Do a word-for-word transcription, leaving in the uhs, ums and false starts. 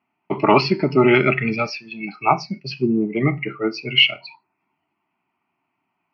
Вопросы, которые Организации Объединенных Наций в последнее время приходится решать.